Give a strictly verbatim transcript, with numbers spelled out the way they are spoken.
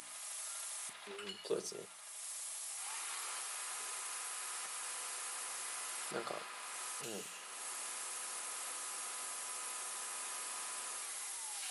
そうですね。なんか、うん。